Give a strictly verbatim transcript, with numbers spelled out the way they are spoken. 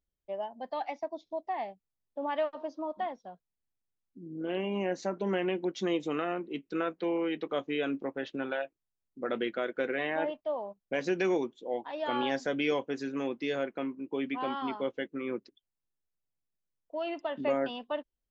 बताओ, ऐसा कुछ होता है? तुम्हारे ऑफिस में होता है ऐसा? नहीं, ऐसा तो मैंने कुछ नहीं सुना। इतना तो ये तो काफी अनप्रोफेशनल है। बड़ा बेकार कर रहे हैं यार। वही तो। वैसे देखो, आ कमियां यार। सभी ऑफिस में होती है, हर कंपनी, कोई भी कंपनी हाँ, परफेक्ट नहीं होती। कोई भी परफेक्ट बट नहीं है पर